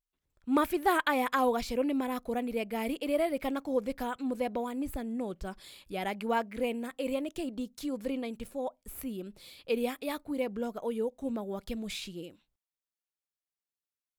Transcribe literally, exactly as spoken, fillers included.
Mabithaa aya a ugacero ni marakũranire ngari ĩrĩa ĩrerĩkana kũhũthĩka mũthemba wa Nissan Note ya rangi wa grey na ĩrĩa nĩ K D Q three ninety-four C ĩrĩa yakuire blogger ũyũ kuma gwake mũciĩ.